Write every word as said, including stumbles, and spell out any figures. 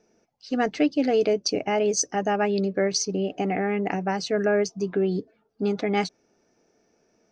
He matriculated to Addis Ababa University and earned a bachelor's degree in international relations.